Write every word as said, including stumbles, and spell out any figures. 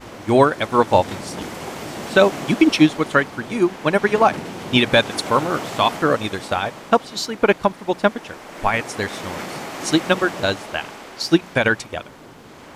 your ever-evolving sleep. So you can choose what's right for you whenever you like. Need a bed that's firmer or softer on either side? Helps you sleep at a comfortable temperature. Quiets their snores. Sleep Number does that. Sleep better together.